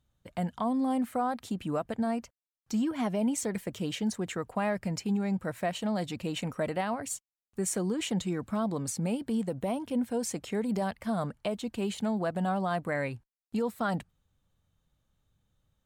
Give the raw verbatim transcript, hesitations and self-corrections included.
and online fraud keep you up at night? Do you have any certifications which require continuing professional education credit hours? The solution to your problems may be the bank info security dot com educational webinar library. You'll find